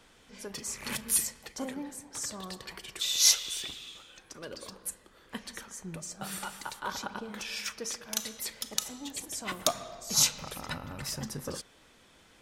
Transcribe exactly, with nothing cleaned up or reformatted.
Så distans. Sång. Middle. Discarded. Attendance song.